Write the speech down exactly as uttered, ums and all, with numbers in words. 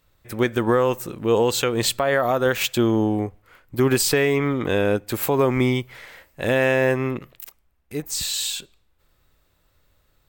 with the world will also inspire others to do the same, uh, to follow me. And it's